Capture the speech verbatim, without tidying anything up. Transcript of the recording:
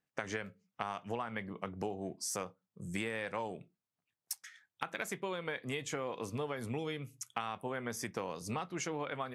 Takže a volajme k Bohu s vierou. A teraz si povieme niečo z Novej zmluvy a povieme si to z Matúšovho evanjelia.